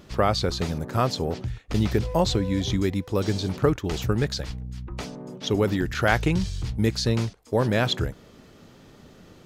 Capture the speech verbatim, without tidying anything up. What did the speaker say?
processing in the console, and you can also use U A D plugins in Pro Tools for mixing. So whether you're tracking, mixing, or mastering,